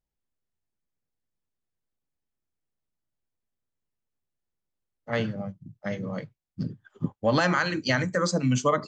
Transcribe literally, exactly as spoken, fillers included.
ايوه ايوه ايوه. والله يا معلم، يعني انت مثلا مشوارك